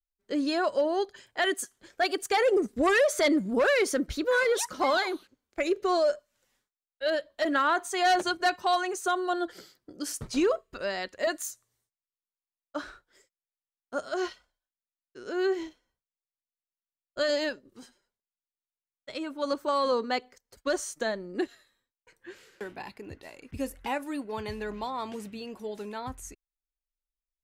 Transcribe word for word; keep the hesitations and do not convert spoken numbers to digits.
a year old, and it's like it's getting worse and worse, and people are just calling people uh, a Nazi as if they're calling someone stupid. It's uh, uh, uh, uh, they will follow McTwiston. Back in the day, because everyone and their mom was being called a Nazi.